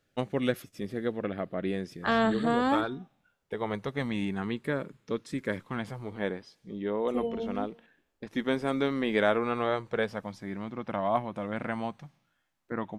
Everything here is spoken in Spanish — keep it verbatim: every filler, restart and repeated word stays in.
Más por la eficiencia que por las apariencias. Yo como Ajá, tal, te comento que mi dinámica tóxica es con esas mujeres. Y yo en lo sí. personal estoy pensando en migrar a una nueva empresa, conseguirme otro trabajo, tal vez remoto, pero